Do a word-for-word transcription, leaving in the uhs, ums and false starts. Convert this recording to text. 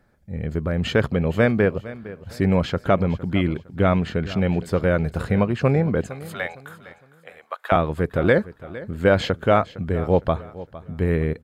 ובהמשך בנובמבר עשינו השקה במקביל גם של שני מוצרי הנתחים הראשונים, בעצם פלנק, בקר וטלה, והשקה באירופה